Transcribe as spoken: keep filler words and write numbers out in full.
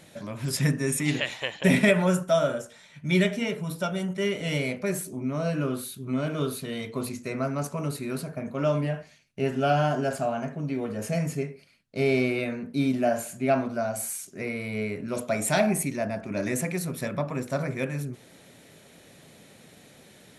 Vamos a decir, tenemos todos. Mira que justamente, eh, pues uno de los, uno de los eh, ecosistemas más conocidos acá en Colombia es la, la sabana cundiboyacense, eh, y las, digamos, las, eh, los paisajes y la naturaleza que se observa por esta región es